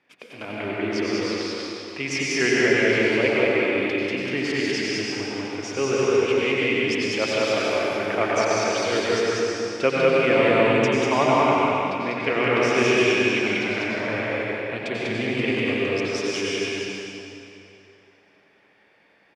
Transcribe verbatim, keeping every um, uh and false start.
and under-resourced. These security measures will likely lead to decreased uses of Winland facilities, which may be used to justify the cuts to their services. W W L needs autonomy to make their own decisions in a transparent way and to communicate those decisions.